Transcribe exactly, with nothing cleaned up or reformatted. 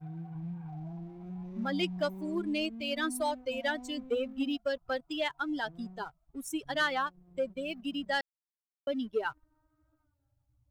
मलिक कफूर ने तेरां सौ तेरां च देवगिरी पर परतियै हमला कीता, उस्सी हराया ते देवगिरी दा राजा बनी गेआ।